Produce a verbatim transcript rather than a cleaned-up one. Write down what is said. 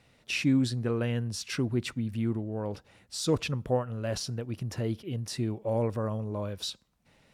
choosing the lens through which we view the world. Such an important lesson that we can take into all of our own lives.